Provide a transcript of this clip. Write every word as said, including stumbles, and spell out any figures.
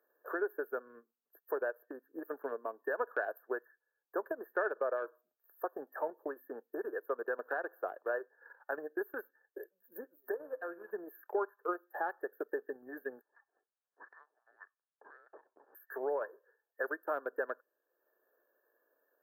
criticism for that speech, even from among Democrats, which, don't get me started about our fucking tone policing idiots on the Democratic side, right? I mean, this is, they are using these scorched earth tactics that they've been using to destroy every time a Democrat